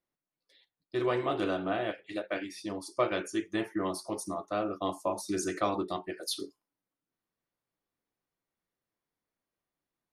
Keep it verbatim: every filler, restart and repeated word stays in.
L'éloignement de la mer et l'apparition sporadique d'influences continentales renforcent les écarts de température.